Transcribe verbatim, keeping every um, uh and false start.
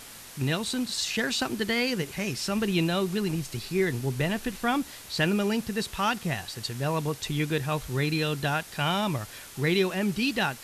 Nelson, share something today that, hey, somebody you know really needs to hear and will benefit from. Send them a link to this podcast. It's available to your good health radio dot com or radio m d dot